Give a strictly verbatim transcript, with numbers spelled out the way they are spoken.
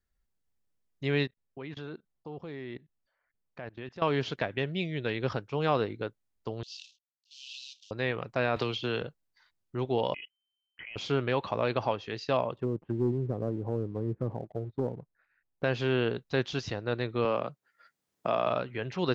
因为我一直都会感觉教育是改变命运的一个很重要的一个东西。国内嘛，大家都是如果是没有考到一个好学校，就直接影响到以后有没有一份好工作嘛。但是在之前的那个呃原著的